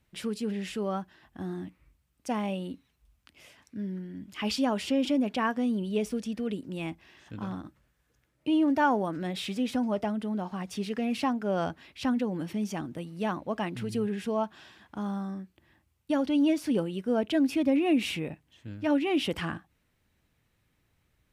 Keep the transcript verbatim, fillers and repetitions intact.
处就是说，嗯、呃，在嗯还是要深深的扎根于耶稣基督里面啊、呃，运用到我们实际生活当中的话，其实跟上个上周我们分享的一样，我感触就是说，嗯、呃，要对耶稣有一个正确的认识，要认识他。